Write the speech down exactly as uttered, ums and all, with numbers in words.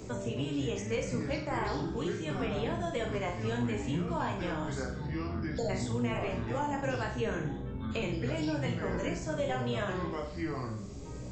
civil y esté sujeta a un juicio periodo de operación de cinco años. Tras una eventual aprobación en Pleno del Congreso de la Unión.